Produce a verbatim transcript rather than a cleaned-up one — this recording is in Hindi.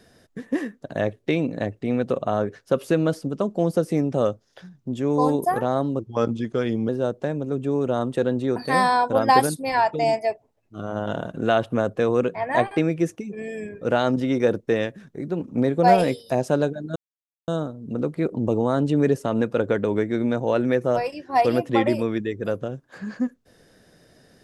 एक्टिंग एक्टिंग में तो आग सबसे मस्त बताऊं कौन सा सीन था। कौन जो सा? राम भगवान जी का इमेज आता है, मतलब जो रामचरण जी होते हैं, हाँ, वो रामचरण लास्ट में तो आते हैं जब। हाँ लास्ट में आते हैं, और है ना। एक्टिंग भी किसकी, हम्म। राम जी की करते हैं। एकदम मेरे को ना एक वही ऐसा लगा ना, हाँ, मतलब कि भगवान जी मेरे सामने प्रकट हो गए, क्योंकि मैं हॉल में था वही और भाई, मैं थ्री डी बड़े मूवी देख रहा था।